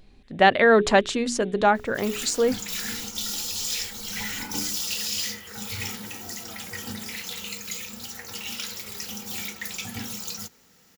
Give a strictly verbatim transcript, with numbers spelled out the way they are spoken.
"Did that arrow touch you?" said the doctor anxiously.